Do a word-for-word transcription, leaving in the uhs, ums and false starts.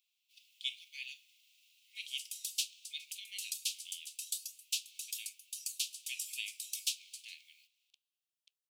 กินเข้าไปแล้วไม่คิดมันก็ไม่หลับอยู่ดีมันก็จะเป็นมะเร็งความจำมันก็จะ